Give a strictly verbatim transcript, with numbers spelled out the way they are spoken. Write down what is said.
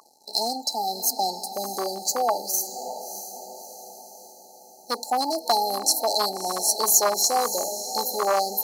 and time spent when doing chores. The point of balance for animals is their shoulder. If you are in